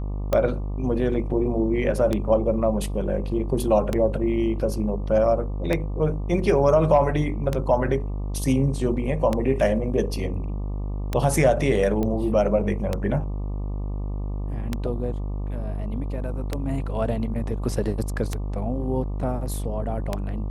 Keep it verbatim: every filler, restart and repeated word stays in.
पर मुझे लाइक पूरी मूवी ऐसा रिकॉल करना मुश्किल है कि कुछ लॉटरी वॉटरी का सीन होता है, और लाइक इनकी ओवरऑल कॉमेडी मतलब कॉमेडी सीन्स जो भी हैं, कॉमेडी टाइमिंग भी अच्छी है इनकी, तो हंसी आती है यार वो मूवी बार बार देखने में भी ना। एंड तो अगर एनिमे कह रहा था तो मैं एक और एनिमे तेरे को सजेस्ट कर सकता हूँ, वो था स्वॉर्ड आर्ट ऑनलाइन।